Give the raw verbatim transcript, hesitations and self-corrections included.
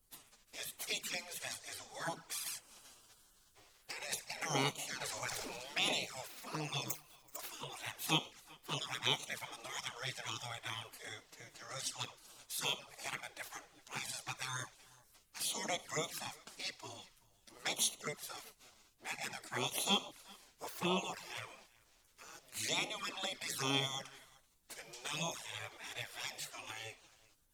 his teachings, his, his works, and his interactions with many who followed, who followed him. Some followed him actually from the northern region all the way down to, to Jerusalem. Some hit him in different places, but there were assorted groups of people, mixed groups of men in the crowd. Some who followed him uh, genuinely desired to know him and eventually